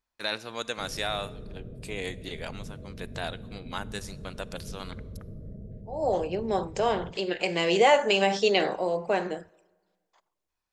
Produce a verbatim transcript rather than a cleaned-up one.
Real somos demasiados, creo que llegamos a completar como más de cincuenta personas. Uy, un montón. Y ¿en Navidad me imagino? ¿O cuándo?